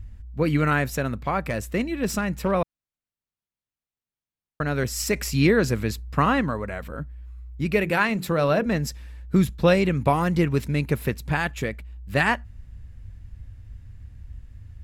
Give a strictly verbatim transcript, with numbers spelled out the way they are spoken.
what you and I have said on the podcast, they need to sign Terrell for another six years of his prime or whatever. You get a guy in Terrell Edmunds who's played and bonded with Minkah Fitzpatrick. That